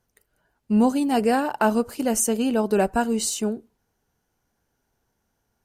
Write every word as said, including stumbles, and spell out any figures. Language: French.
Morinaga a repris la série lors de la parution '.